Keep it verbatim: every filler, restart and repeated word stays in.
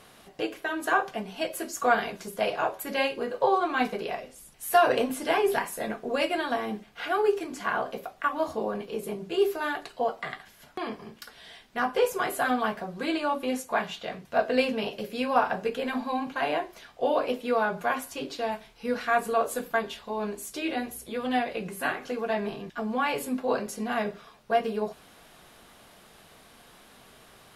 big thumbs up and hit subscribe to stay up to date with all of my videos. So in today's lesson, we're going to learn how we can tell if our horn is in B flat or F. Hmm. Now this might sound like a really obvious question, but believe me, if you are a beginner horn player or if you are a brass teacher who has lots of French horn students, you'll know exactly what I mean and why it's important to know whether your